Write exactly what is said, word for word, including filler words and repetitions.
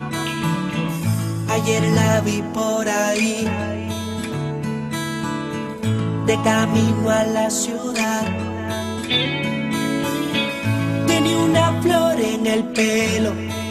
Ayer la vi por ahí, de camino a la ciudad. Tenía una flor en el pelo